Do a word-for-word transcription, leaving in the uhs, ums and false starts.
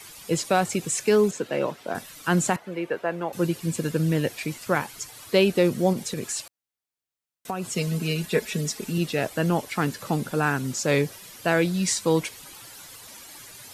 is firstly the skills that they offer, and secondly that they're not really considered a military threat. They don't want to ex- fighting the Egyptians for Egypt. They're not trying to conquer land, so they're a useful